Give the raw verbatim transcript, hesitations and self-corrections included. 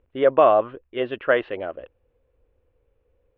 The above is a tracing of it.